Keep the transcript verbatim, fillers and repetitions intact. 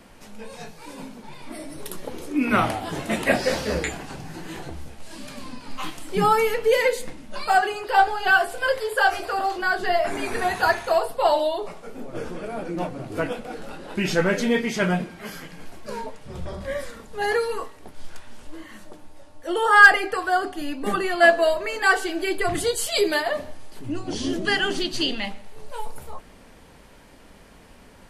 No. Joj, vieš, Pavlínka moja, smrti sa mi to rovná, že my dve takto spolu. No, tak píšeme, či nepíšeme? Veru, luhári to veľký boli, lebo my našim deťom žičíme. No už veru žičíme.